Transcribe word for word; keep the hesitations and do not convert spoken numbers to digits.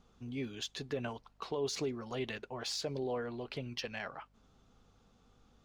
used to denote closely related or similar-looking genera.